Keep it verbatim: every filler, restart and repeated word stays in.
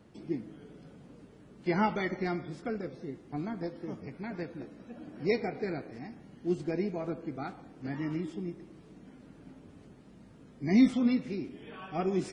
कि यहाँ बैठ के हम फिस्कल डेफिसिट, फलना डेफिसिट, ढेकना डेफिसिट ये करते रहते हैं। उस गरीब औरत की बात मैंने नहीं सुनी थी, नहीं सुनी थी और